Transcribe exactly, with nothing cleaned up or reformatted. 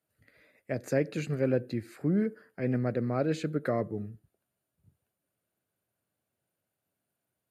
Er zeigte schon relativ früh eine mathematische Begabung.